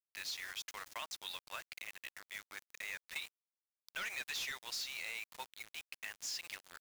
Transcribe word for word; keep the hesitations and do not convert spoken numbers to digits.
this year's Tour de France will look like in an interview with A F P, noting that this year we'll see a, quote, unique and singular